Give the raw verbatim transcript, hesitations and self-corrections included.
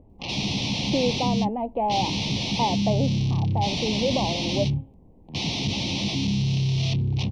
คือตอนนั้นนะแกแอบไปหาแฟนจริงไม่บอกเลยเว้ย